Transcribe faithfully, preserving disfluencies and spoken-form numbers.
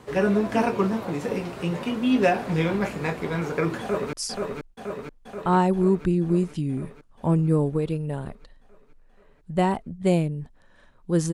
Sacaron un carro con una policía. ¿En, ¿En qué vida me iba a imaginar que iban a sacar un carro con una policía? I will be with you on your wedding night. That then was